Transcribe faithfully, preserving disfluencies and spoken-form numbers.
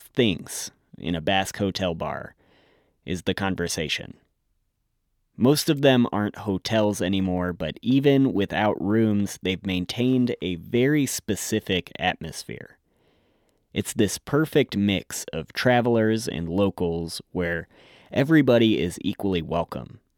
things in a Basque hotel bar is the conversation. Most of them aren't hotels anymore, but even without rooms, they've maintained a very specific atmosphere. It's this perfect mix of travelers and locals where everybody is equally welcome,